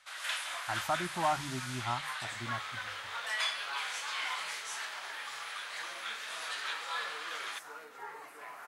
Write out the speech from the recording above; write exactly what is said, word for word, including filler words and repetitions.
Alfabetoari begira ordenatu.